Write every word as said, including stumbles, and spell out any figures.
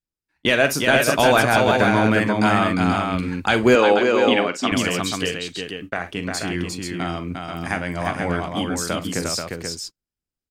Yeah, that's yeah, that's, that's all that's I have at the moment. moment. Um, um, I, will, I will, you know, at some, you know, at some stage, get back into, back into um, um, having a lot more, more stuff because.